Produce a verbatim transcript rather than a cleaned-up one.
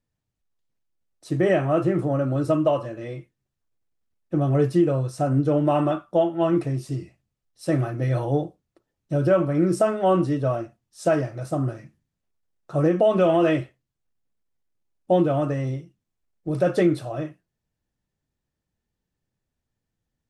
慈悲人，我嘅天父，我哋滿心多謝你，因為我哋知道神造萬物各按其時，成為美好，又將永生安置在世人嘅心裏。求你幫助我哋，幫助我哋活得精彩。